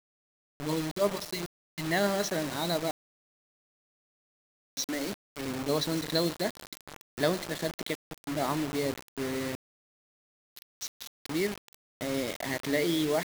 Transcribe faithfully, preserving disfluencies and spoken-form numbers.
موضوع بسيط، انما مثلا على بقى اسمها ايه اللي هو ساوند كلاود ده، لو انت دخلت كده عند عمرو دياب كبير آه هتلاقي واحد